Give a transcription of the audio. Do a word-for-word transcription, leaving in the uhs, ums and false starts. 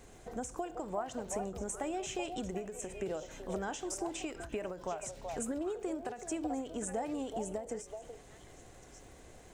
Насколько важно ценить настоящее и двигаться вперед, в нашем случае в первый класс. Знаменитые интерактивные издания издательств